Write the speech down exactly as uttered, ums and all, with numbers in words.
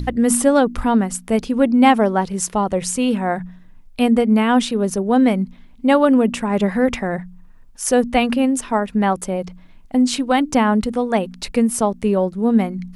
But Masilo promised that he would never let his father see her, and that now she was a woman, no one would try to hurt her. So Thakin's heart melted, and she went down to the lake to consult the old woman.